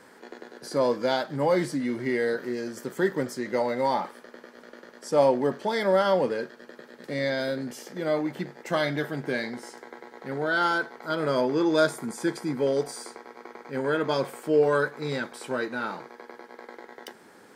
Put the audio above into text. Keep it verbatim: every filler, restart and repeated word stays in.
So that noise that you hear is the frequency going off. So we're playing around with it, and you know, we keep trying different things, and we're at, I don't know, a little less than sixty volts, and we're at about four amps right now.